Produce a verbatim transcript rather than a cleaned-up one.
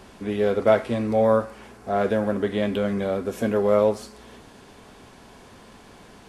the uh, the back end more. Uh, then we're going to begin doing the, the fender wells.